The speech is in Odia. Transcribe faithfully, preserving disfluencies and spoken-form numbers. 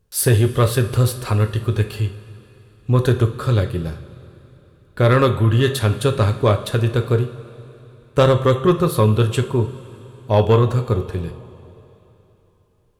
ସେହି ପ୍ରସିଦ୍ଧ ସ୍ଥାନଟିକୁ ଦେଖି ମୋତେ ଦୁଃଖ ଲାଗିଲା, କାରଣ ଗୁଡ଼ିଏ ଛାଞ୍ଚ ତାହାକୁ ଆଚ୍ଛାଦିତ କରି ତା'ର ପ୍ରକୃତ ସୌନ୍ଦର୍ଯ୍ୟକୁ ଅବରୋଧ କରୁଥିଲେ।